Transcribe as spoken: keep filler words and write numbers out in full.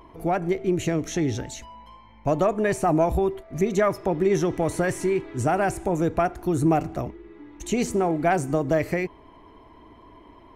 dokładnie im się przyjrzeć. Podobny samochód widział w pobliżu posesji zaraz po wypadku z Martą. Wcisnął gaz do dechy